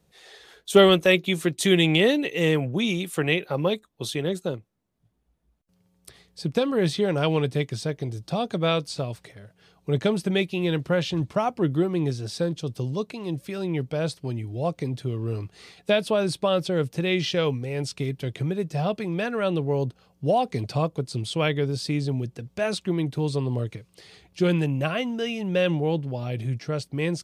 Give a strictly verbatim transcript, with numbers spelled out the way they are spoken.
So everyone, thank you for tuning in. And we, for Nate, I'm Mike. We'll see you next time. September is here, and I want to take a second to talk about self-care. When it comes to making an impression, proper grooming is essential to looking and feeling your best when you walk into a room. That's why the sponsor of today's show, Manscaped, are committed to helping men around the world walk and talk with some swagger this season with the best grooming tools on the market. Join the nine million men worldwide who trust Manscaped